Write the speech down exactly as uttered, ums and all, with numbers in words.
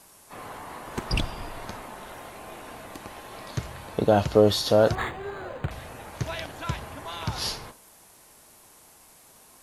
We got first shot.